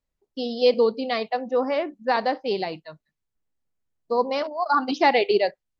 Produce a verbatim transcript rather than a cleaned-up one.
कि ये दो तीन आइटम जो है ज्यादा सेल आइटम, तो मैं वो हमेशा रेडी रख।